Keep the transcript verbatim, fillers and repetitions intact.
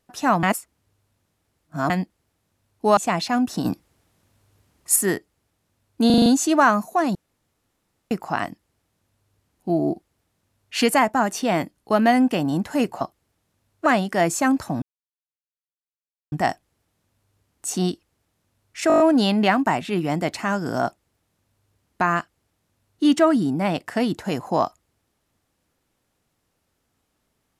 票吗？三，我下商品。四，您希望换退款。五，实在抱歉，我们给您退款，换一个相同的。七，收您两百日元的差额。八，一周以内可以退货。